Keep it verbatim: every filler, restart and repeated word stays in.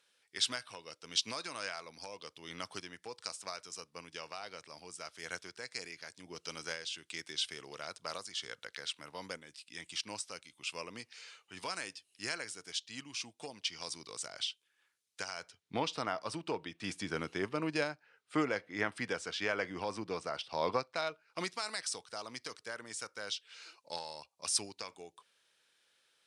és meghallgattam, és nagyon ajánlom hallgatóinknak, hogy a mi podcast változatban ugye a vágatlan hozzáférhető, tekerjék át nyugodtan az első két és fél órát, bár az is érdekes, mert van benne egy ilyen kis nosztalgikus valami, hogy van egy jellegzetes stílusú komcsi hazudozás. Tehát mostanában az utóbbi tíz-tizenöt évben ugye főleg ilyen fideszes jellegű hazudozást hallgattál, amit már megszoktál, ami tök természetes, a, a szótagok,